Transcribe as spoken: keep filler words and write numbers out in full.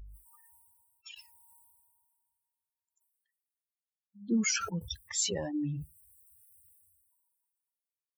Dusz od Xiaomi.